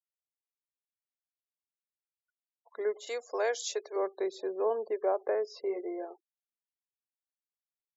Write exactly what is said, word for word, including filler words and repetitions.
включи флэш четвертый сезон девятая серия